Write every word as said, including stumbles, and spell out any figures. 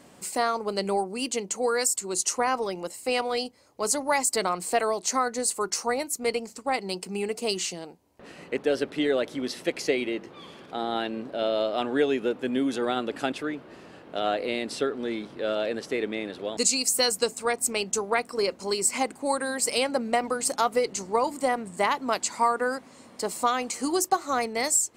Found when the Norwegian tourist who was traveling with family was arrested on federal charges for transmitting threatening communication. It does appear like he was fixated on, uh, on really the, the news around the country. Uh, and certainly uh, in the state of Maine as well. The chief says the threats made directly at police headquarters and the members of it drove them that much harder to find who was behind this